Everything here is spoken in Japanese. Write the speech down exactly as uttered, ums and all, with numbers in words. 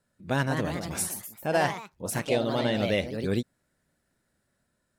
バーなどはできます。ただお酒を飲まないのでより